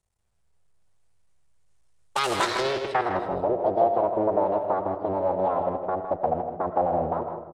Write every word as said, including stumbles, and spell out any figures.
Yani ben şöyle düşündüm. Ege tarafında böyle sahil kenarı bir yerde bir kamp yapalım, kamp alanından.